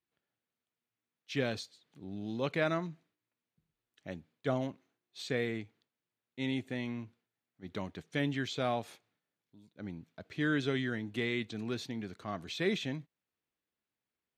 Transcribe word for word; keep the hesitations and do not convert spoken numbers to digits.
Just look at them and don't say anything. I mean, don't defend yourself. I mean, appear as though you're engaged and listening to the conversation.